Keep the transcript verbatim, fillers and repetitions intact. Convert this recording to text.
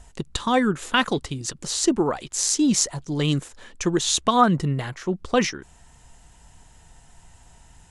The tired faculties of the Sybarites cease at length to respond to natural pleasure.